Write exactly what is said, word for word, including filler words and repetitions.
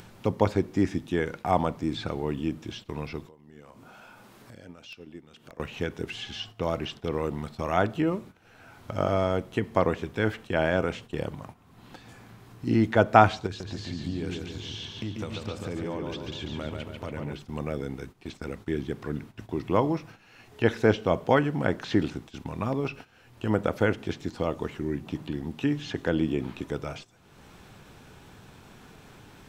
τοποθετήθηκε άμα τη εισαγωγή της στο νοσοκομείο ένας σωλήνας παροχέτευσης στο αριστερό ημιθωράκιο και παροχετεύτηκε αέρας και αίμα. Η κατάσταση της υγείας της ήταν σταθερή όλες τις ημέρες που παρέμεινε στη μονάδα εντατικής θεραπείας για προληπτικούς λόγους και χθες το απόγευμα εξήλθε της μονάδος και μεταφέρθηκε στη θωρακοχειρουργική κλινική σε καλή γενική κατάσταση.